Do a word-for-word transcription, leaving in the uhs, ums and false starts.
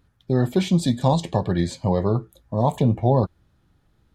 Their efficiency cost properties, however, are often poor.